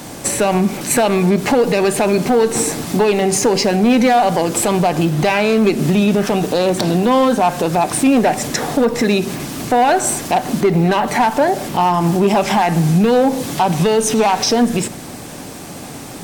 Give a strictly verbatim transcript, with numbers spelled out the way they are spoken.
Some some report there were some reports going in social media about somebody dying with bleeding from the ears and the nose after vaccine. That's totally false. That did not happen. Um, we have had no adverse reactions.